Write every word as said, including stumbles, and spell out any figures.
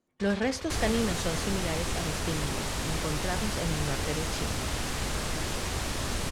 Los restos caninos son similares a los dínidos encontrados en el norte de China.